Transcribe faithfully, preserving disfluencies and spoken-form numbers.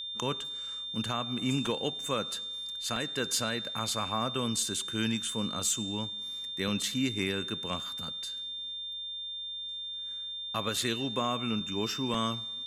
Gott und haben ihm geopfert seit der Zeit Asarhadons, des Königs von Assur, der uns hierher gebracht hat. Aber Zerubabel und Joschua